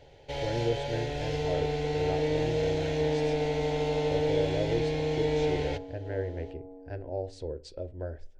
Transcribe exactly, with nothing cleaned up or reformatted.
For Englishmen at heart are not only anarchists, but they are lovers of good cheer and merrymaking and all sorts of mirth.